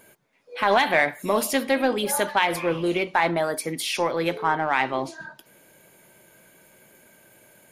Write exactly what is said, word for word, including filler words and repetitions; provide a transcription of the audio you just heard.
However, most of the relief supplies were looted by militants shortly upon arrival.